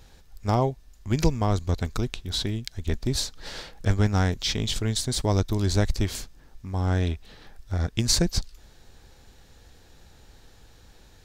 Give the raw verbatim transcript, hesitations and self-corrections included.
Now, middle mouse button click, you see, I get this. And when I change, for instance, while the tool is active, my uh, inset,